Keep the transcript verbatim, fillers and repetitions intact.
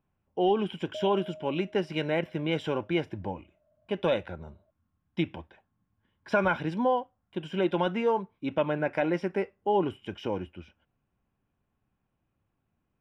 όλους τους εξόριστους πολίτες για να έρθει μια ισορροπία στην πόλη. Και το έκαναν. Τίποτε. Ξανά χρησμό και τους λέει το μαντίο, είπαμε να καλέσετε όλους τους εξόριστους.